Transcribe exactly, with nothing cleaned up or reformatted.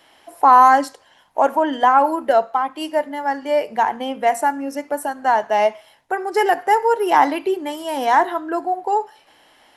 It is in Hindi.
फास्ट और वो लाउड पार्टी करने वाले गाने, वैसा म्यूजिक पसंद आता है। पर मुझे लगता है वो रियलिटी नहीं है यार। हम लोगों को